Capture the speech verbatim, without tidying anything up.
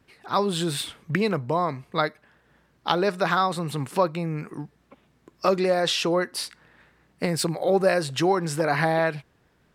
I was just being a bum. Like, I left the house on some fucking ugly ass shorts and some old ass Jordans that I had.